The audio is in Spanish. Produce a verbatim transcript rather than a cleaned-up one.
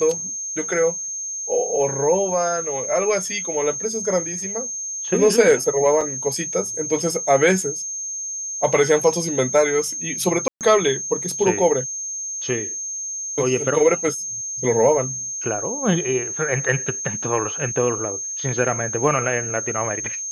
yo creo, o, o roban, o algo así, como la empresa es grandísima, pues Sí, no sí. sé, se robaban cositas, entonces a veces aparecían falsos inventarios, y sobre todo el cable, porque es puro Sí, cobre, sí. Oye, entonces el pero cobre pues se lo robaban. claro, eh, eh, en, en- en todos los, en todos los lados, sinceramente. Bueno, en, la- en Latinoamérica.